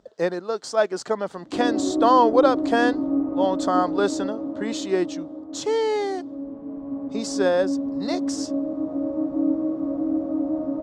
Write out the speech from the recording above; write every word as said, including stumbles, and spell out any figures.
And it looks like it's coming from Ken Stone. What up, Ken? Long time listener. Appreciate you. Cheer. He says, Knicks